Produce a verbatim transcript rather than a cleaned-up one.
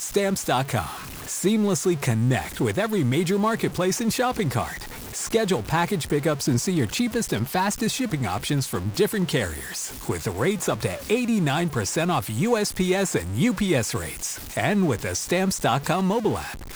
Stamps dot com. Seamlessly connect with every major marketplace and shopping cart. Schedule package pickups and see your cheapest and fastest shipping options from different carriers, with rates up to eighty-nine percent off U S P S and U P S rates. And with the Stamps dot com mobile app,